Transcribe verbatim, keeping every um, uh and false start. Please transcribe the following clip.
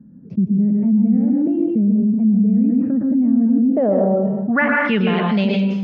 teacher, and they're amazing and very personality-filled rescue mat named